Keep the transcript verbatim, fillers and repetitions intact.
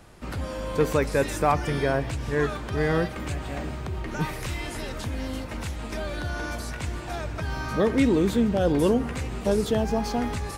Just like that Stockton guy. Here, remember? Weren't we losing by a little by the Jazz last time?